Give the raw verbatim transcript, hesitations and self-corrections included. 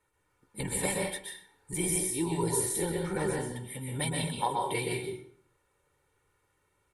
In fact, this view is still present in many outdated